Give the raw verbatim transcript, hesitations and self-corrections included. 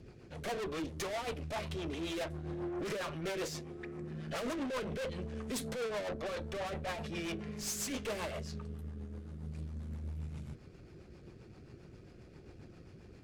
probably died back in here without medicine. I wouldn't mind betting this poor old bloke died back here sick as.